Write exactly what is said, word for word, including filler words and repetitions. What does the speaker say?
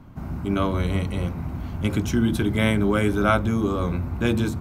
you know, and, and, and contribute to the game the ways that I do. Um, they just